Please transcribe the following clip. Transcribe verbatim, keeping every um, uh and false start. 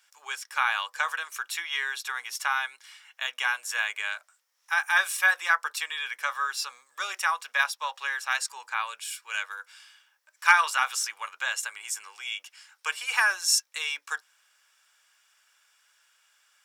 with Kyle. Covered him for two years during his time at Gonzaga. I- I've had the opportunity to cover some really talented basketball players, high school, college, whatever. Kyle's obviously one of the best. I mean, he's in the league. But he has a... Per-